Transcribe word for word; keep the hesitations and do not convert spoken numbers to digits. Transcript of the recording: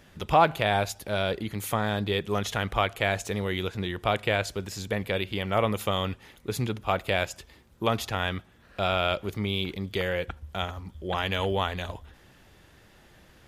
The podcast, uh, you can find it, Lunchtime Podcast, anywhere you listen to your podcast. But this is Ben Cudahy. I'm not on the phone. Listen to the podcast, Lunchtime, uh, with me and Garrett. Um, wino, wino.